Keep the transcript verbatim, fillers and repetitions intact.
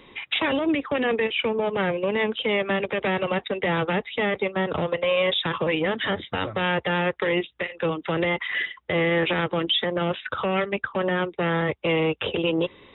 سلام میکنم به شما. ممنونم که منو به برنامه‌تون دعوت کردین. من آمنه شهاییان هستم و در بریزبن به عنوان روانشناس کار میکنم و کلینیک